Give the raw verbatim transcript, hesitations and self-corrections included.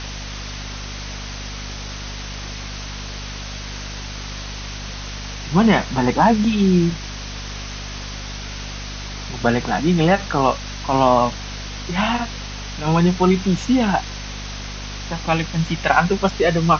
Cuman ya balik lagi balik lagi ngeliat kalau kalau ya namanya politisi ya setiap kali pencitraan tuh pasti ada mak